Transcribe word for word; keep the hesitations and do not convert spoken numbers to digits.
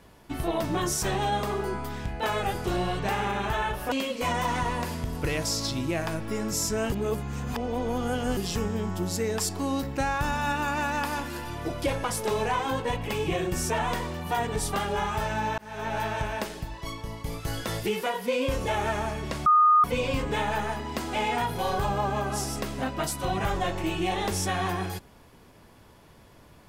Informação para toda a família. Preste atenção, eu vou juntos escutar o que a Pastoral da Criança vai nos falar. Viva a vida, vida é a voz da Pastoral da Criança.